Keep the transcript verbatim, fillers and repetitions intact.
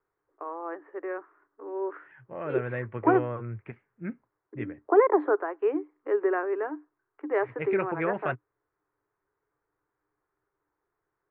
Oh, ¿en serio? Uf. Oh, la verdad, el Pokémon... ¿Qué? ¿Mm? Dime. ¿Cuál era su ataque? ¿El de la vela? ¿Qué te hace? Es que los Pokémon fan...